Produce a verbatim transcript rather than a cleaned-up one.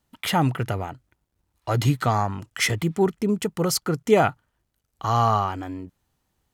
क्षां कृतवान्, अधिकां क्षतिपूर्तिं च पुरस्कृत्य आनन्दम्।